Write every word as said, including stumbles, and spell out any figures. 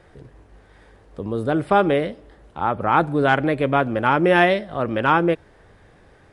तो मुज़दलिफ़ा में आप रात गुजारने के बाद मिना में आए और मिना में